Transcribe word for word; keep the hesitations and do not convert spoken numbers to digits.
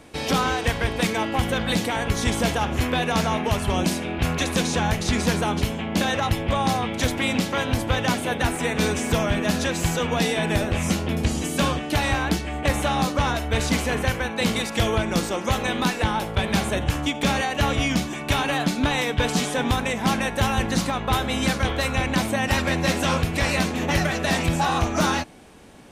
Tried everything I possibly can. She says I bet all I was was just a shag. She says I'm fed up of just being friends, but I said that's the end of the story, that's just the way it is. It's okay and it's alright, but she says everything is going all so wrong in my life. And I said you got it all, you got it made. But she said money, hundred dollar, just can't buy me everything. And I said everything's okay and everything's alright.